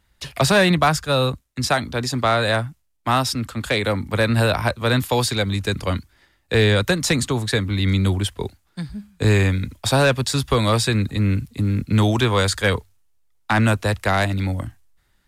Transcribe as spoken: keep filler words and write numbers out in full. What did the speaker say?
Og så har jeg egentlig bare skrevet en sang, der ligesom bare er meget sådan konkret om, hvordan, havde, hvordan forestiller jeg mig lige den drøm. Øh, og den ting stod for eksempel i min notesbog. Mm-hmm. Øh, og så havde jeg på et tidspunkt også en, en, en note, hvor jeg skrev, I'm not that guy anymore.